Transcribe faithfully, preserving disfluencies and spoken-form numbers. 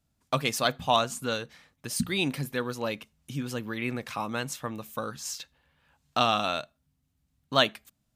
Okay, so I paused the the screen because there was like he was like reading the comments from the first, uh, like